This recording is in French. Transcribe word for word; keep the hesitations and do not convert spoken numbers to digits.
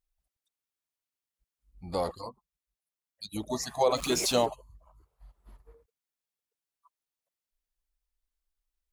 D'accord. Et du coup, c'est quoi la question?